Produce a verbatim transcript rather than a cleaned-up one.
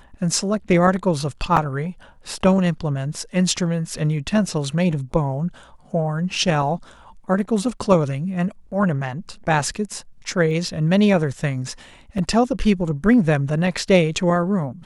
and select the articles of pottery, stone implements, instruments, and utensils made of bone, horn, shell, articles of clothing and ornament, baskets, trays, and many other things, and tell the people to bring them the next day to our room.